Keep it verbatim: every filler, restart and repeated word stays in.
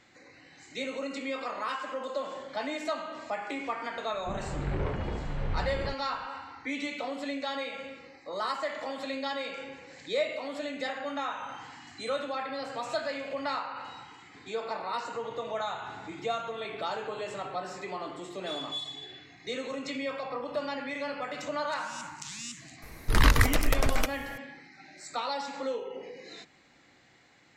దీని గురించి మీ యొక్క రాష్ట్ర ప్రభుత్వం కనీసం పట్టి పట్టినట్టుగా వ్యవహరిస్తుంది. అదేవిధంగా పీజీ కౌన్సిలింగ్ కానీ, లాసెట్ కౌన్సిలింగ్ కానీ ఏ కౌన్సిలింగ్ జరగకుండా ఈరోజు వాటి మీద స్పష్టత ఇవ్వకుండా ఈ యొక్క రాష్ట్ర ప్రభుత్వం కూడా విద్యార్థుల్ని గాలి కొల్లేసిన పరిస్థితి మనం చూస్తూనే ఉన్నాం. దీని గురించి మీ యొక్క ప్రభుత్వం కానీ మీరు కానీ పట్టించుకున్నారా? ఫీజు రీయింబర్స్మెంట్, స్కాలర్షిప్లు